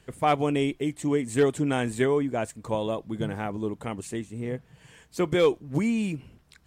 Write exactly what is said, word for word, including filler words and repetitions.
five one eight, eight two eight, zero two nine zero. You guys can call up. We're going to have a little conversation here. So, Bill, we